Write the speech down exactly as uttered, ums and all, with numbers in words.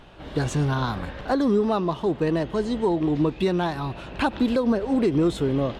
ပြန်စဉ်းစားရမယ်အဲ့လိုမျိုးမှမဟုတ်ဘဲနဲ့ဖွဲ့စည်းပုံကိုမပြင်းနိုင်အောင်ထပ်ပြီးလုပ်မဲ့ဥပဒေမျိုးဆိုရင်တော့